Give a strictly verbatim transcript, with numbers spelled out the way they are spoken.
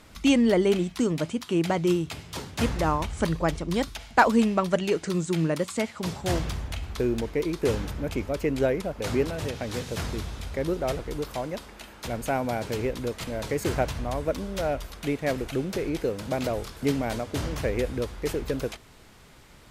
Tiên là lên ý tưởng và thiết kế ba D. Tiếp đó, phần quan trọng nhất, tạo hình bằng vật liệu thường dùng là đất sét không khô. Từ một cái ý tưởng nó chỉ có trên giấy thôi để biến nó thành hiện thực thì cái bước đó là cái bước khó nhất. Làm sao mà thể hiện được cái sự thật nó vẫn đi theo được đúng cái ý tưởng ban đầu nhưng mà nó cũng thể hiện được cái sự chân thực.